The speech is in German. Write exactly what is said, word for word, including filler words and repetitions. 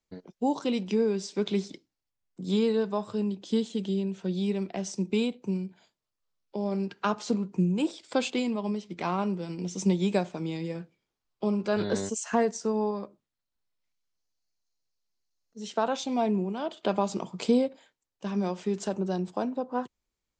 hochreligiös, wirklich jede Woche in die Kirche gehen, vor jedem Essen beten und absolut nicht verstehen, warum ich vegan bin. Das ist eine Jägerfamilie. Und dann ist Mhm. es halt so, also ich war da schon mal einen Monat, da war es dann auch okay. Da haben wir auch viel Zeit mit seinen Freunden verbracht.